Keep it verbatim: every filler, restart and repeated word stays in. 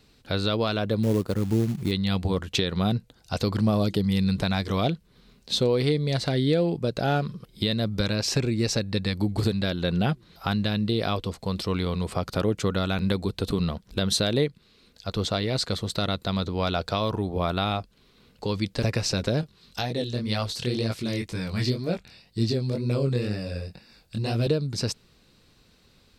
ከዛ በኋላ ደግሞ በቅርቡ የኛ ቦርድ ቼርማን አቶ ግርማ ዋቄም ይሄንን ተናግረዋል። ሶ ይሄ የሚያሳየው በጣም የነበረ ስር የሰደደ ጉጉት እንዳለና አንዳንዴ አውት ኦፍ ኮንትሮል የሆኑ ፋክተሮች ወዳላ እንደጎተቱን ነው። ለምሳሌ አቶ ኢሳያስ ከሶስት አራት አመት በኋላ ካወሩ በኋላ ኮቪድ ተከሰተ አይደለም የአውስትራሊያ ፍላይት መጀመር የጀመርነውን እና በደንብ